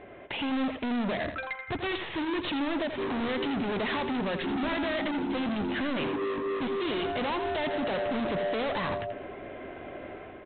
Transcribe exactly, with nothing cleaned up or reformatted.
payments anywhere. But there's so much more that Square can do to help you work smarter and save you time. You see, it all starts with our point of sale app.